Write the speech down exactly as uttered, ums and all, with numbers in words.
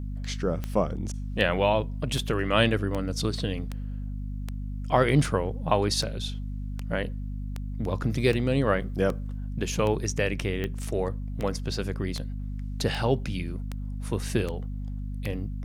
extra funds. Yeah, well, just to remind everyone that's listening, our intro always says, right, welcome to Getting Money Right. Yep. The show is dedicated for one specific reason, to help you fulfill and